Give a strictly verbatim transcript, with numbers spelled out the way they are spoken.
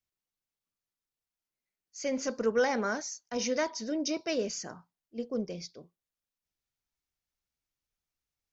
Sense problemes, ajudats d'un Ge Pe Esse, li contesto.